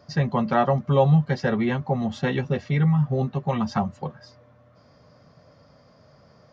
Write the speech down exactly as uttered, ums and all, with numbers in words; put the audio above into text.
se encontraron plomos que servían como sellos de firma junto con las ánforas.